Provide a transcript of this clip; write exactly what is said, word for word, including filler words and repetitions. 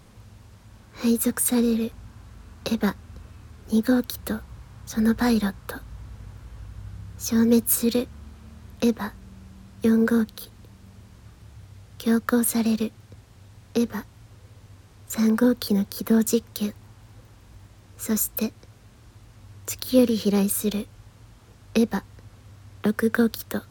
配属されるエヴァにごうきとそのパイロット、消滅するエヴァよんごうき、強行されるエヴァさんごうきの起動実験、そして月より飛来するエヴァろくごうきと